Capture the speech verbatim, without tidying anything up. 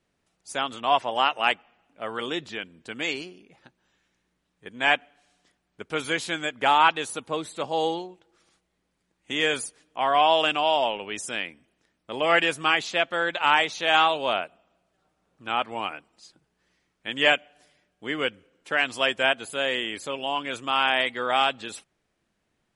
Sounds an awful lot like a religion to me. Isn't that the position that God is supposed to hold? He is our all in all, we sing. The Lord is my shepherd, I shall what? Not want. And yet, we would translate that to say, so long as my garage is